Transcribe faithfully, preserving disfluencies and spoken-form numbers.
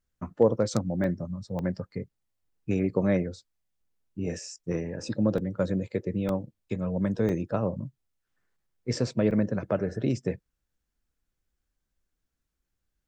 transporta esos momentos, ¿no? Esos momentos que, que viví con ellos. Y este, así como también canciones que he tenido que en algún momento he dedicado, ¿no? Esas mayormente las partes tristes.